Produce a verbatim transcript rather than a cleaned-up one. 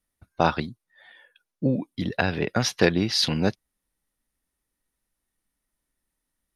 Paris, où il avait installé son atelier.